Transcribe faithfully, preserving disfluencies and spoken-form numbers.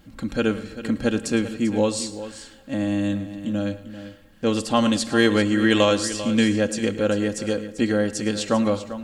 competitive competitive he was, and you know, there was a time in his career where he realised he knew he had to get better, he had to get bigger, he had to get stronger.